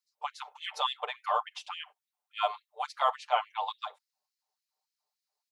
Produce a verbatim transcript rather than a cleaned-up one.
Put some weird time, put in garbage time. Um, what's garbage time gonna look like?